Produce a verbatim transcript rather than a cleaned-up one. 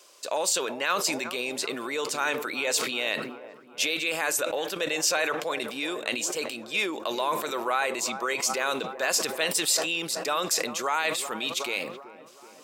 He's also announcing the games in real time for E S P N. J J has the ultimate insider point of view, and he's taking you along for the ride as he breaks down the best defensive schemes, dunks, and drives from each game.